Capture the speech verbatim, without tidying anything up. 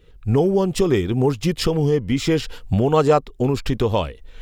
নৌ অঞ্চলের মসজিদসমূহে বিশেষ মোনাজাত অনুষ্ঠিত হয়